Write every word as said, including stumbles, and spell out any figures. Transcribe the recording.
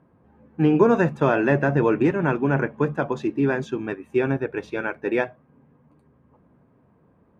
Ninguno de estos atletas devolvieron alguna respuesta positiva en sus mediciones de presión arterial.